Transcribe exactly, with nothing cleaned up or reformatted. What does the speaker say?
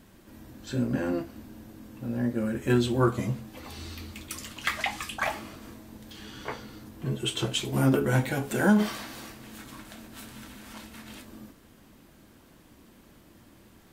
Zoom in, and there you go, it is working. And just touch the lather back up there.